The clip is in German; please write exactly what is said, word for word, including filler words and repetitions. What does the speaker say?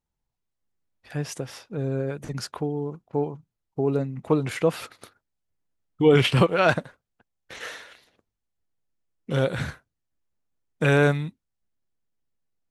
Wie heißt das? Äh, Dings Ko Ko Kohlen, Kohlenstoff. Kohlenstoff, ja. Äh, ähm,